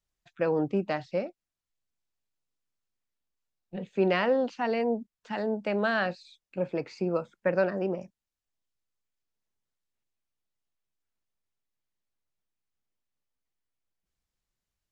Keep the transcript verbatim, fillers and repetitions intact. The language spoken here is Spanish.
preguntitas, ¿eh? Al final salen, salen temas reflexivos. Perdona, dime.